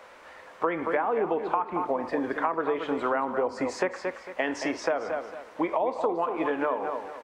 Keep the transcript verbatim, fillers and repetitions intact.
Bring valuable talking points into the conversations around Bill C six and C seven. We also want you to know